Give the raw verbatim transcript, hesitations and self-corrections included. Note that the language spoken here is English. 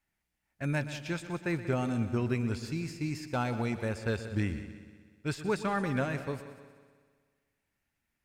And that's just what they've done in building the C C Skywave S S B, the Swiss Army knife of